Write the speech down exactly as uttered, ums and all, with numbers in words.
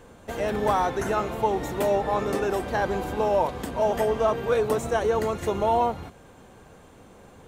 N Y, the young folks roll on the little cabin floor. Oh, hold up, wait, what's that? You want some more?